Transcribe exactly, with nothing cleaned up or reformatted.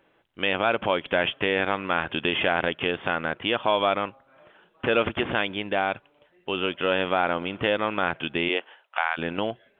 محور پاکدشت تهران محدوده شهرک صنعتی خاوران. ترافیک سنگین در بزرگراه ورامین تهران محدوده قرن نو.